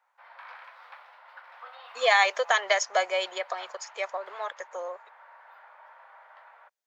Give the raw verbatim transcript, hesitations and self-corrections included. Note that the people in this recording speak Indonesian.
Iya, itu tanda sebagai dia pengikut setia Voldemort itu.